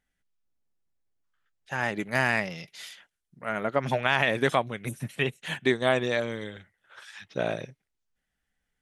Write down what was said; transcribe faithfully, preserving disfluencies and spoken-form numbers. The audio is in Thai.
ใช่ดื่มง่ายอ่าแล้วก็เมาง่ายด้วยความเหมือนกันดื่มง่ายเนี่ยเออใช่